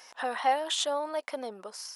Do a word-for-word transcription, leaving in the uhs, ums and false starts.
Her hair shone like a nimbus.